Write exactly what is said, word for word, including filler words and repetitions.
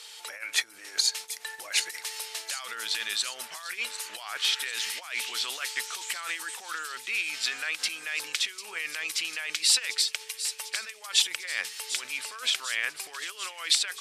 My attitude is, watch me. Doubters in his own party watched as White was elected Cook County Recorder of Deeds in nineteen ninety-two and nineteen ninety-six. And they watched again when he first ran for Illinois Secretary.